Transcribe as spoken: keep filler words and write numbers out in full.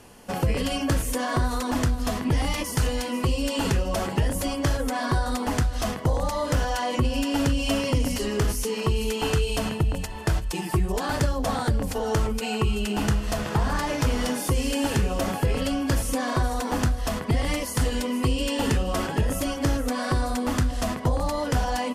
Feeling the sound next to me, you're dancing around. All I need is to see if you are the one for me. I can see you're feeling the sound next to me, you're dancing around. All I